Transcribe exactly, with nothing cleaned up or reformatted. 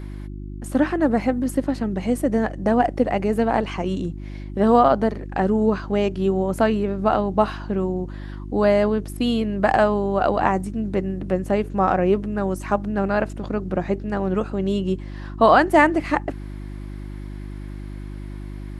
الصراحة أنا بحب الصيف عشان بحس ده ده وقت الأجازة بقى الحقيقي، اللي هو أقدر أروح واجي وصيف بقى وبحر و... و... وبسين بقى و... وقاعدين بن... بنصيف مع قرايبنا وصحابنا ونعرف نخرج براحتنا ونروح ونيجي. هو أنت عندك حق